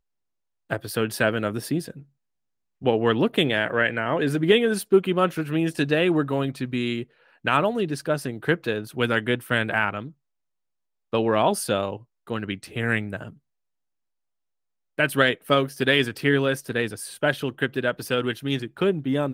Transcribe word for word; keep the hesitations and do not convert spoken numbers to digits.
episode seven of the season. What we're looking at right now is the beginning of the spooky month, which means today we're going to be not only discussing cryptids with our good friend Adam, but we're also going to be tiering them. That's right, folks. Today is a tier list. Today is a special cryptid episode, which means it couldn't be on